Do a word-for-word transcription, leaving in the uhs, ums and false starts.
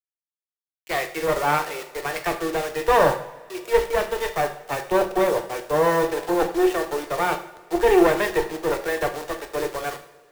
que es verdad, eh, te maneja absolutamente todo. Y sí es cierto que fal, faltó juego, faltó que el juego fluya un poquito más. Booker igualmente puso los treinta puntos que suele poner